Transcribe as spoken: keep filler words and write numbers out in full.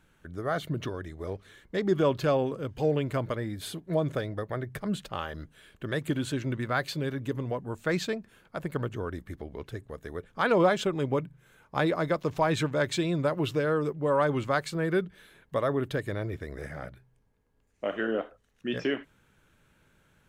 The vast majority will. Maybe they'll tell uh, polling companies one thing, but when it comes time to make a decision to be vaccinated, given what we're facing, I think a majority of people will take what they would. I know I certainly would. I, I got the Pfizer vaccine. That was there where I was vaccinated, but I would have taken anything they had. I hear you. Me yeah. too.